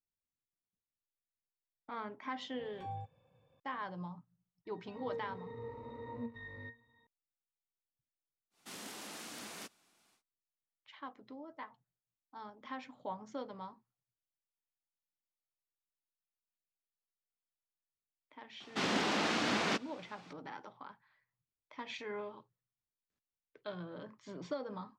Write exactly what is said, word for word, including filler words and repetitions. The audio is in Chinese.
嗯，它是大的吗？有苹果大吗？差不多大。嗯，它是黄色的吗？它是苹果差不多大的话，它是呃紫色的吗？